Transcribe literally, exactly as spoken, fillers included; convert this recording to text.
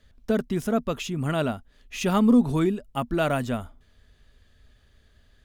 तर तिसरा पक्षी म्हणाला, शहामृग होईल आपला राजा.